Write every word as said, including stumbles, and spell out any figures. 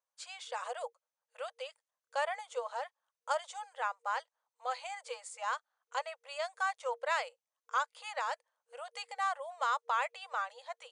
છે શાહરૂખ, ઋતિક, કરણ જોહર, અર્જુન રામપાલ, મહેર જેસિયા અને પ્રિયંકા ચોપરાએ આખી રાત ઋતિકના રૂમમાં પાર્ટી માણી હતી.